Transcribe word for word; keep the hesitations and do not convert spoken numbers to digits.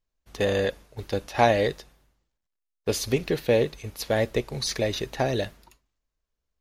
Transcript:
Der unterteilt das Winkelfeld in zwei deckungsgleiche Teile.